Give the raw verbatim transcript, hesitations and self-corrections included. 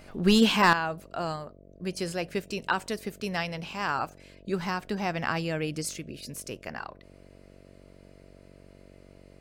we have, uh, which is like fifteen, after fifty-nine and a half, you have to have an I R A distributions taken out.